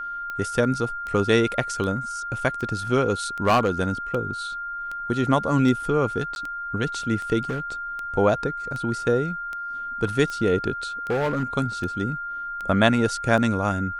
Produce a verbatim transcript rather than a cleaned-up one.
His sense of prosaic excellence affected his verse rather than his prose, which is not only fervid, richly figured, poetic, as we say, but vitiated, all unconsciously, by many a scanning line